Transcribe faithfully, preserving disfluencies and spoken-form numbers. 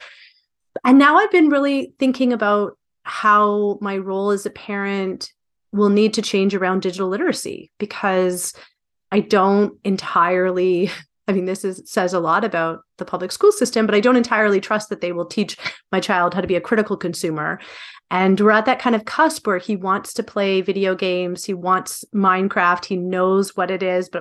And now I've been really thinking about how my role as a parent will need to change around digital literacy, because I don't entirely, I mean, this is, says a lot about the public school system, but I don't entirely trust that they will teach my child how to be a critical consumer. And we're at that kind of cusp where he wants to play video games. He wants Minecraft. He knows what it is, but